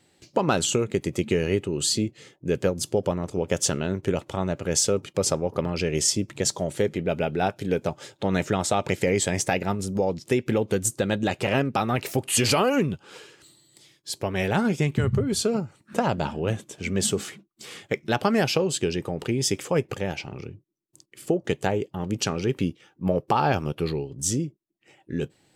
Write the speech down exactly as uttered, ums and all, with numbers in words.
pas mal sûr que t'es écœuré toi aussi de perdre du poids pendant trois quatre semaines, puis le reprendre après ça, puis pas savoir comment gérer ci, puis qu'est-ce qu'on fait, puis blablabla, puis là, ton, ton influenceur préféré sur Instagram dit de boire du thé, puis l'autre te dit de te mettre de la crème pendant qu'il faut que tu jeûnes. C'est pas mêlant, rien qu'un peu, ça. Tabarouette, je m'essouffle. Fait que la première chose que j'ai compris, c'est qu'il faut être prêt à changer. Il faut que tu aies envie de changer, puis mon père m'a toujours dit, le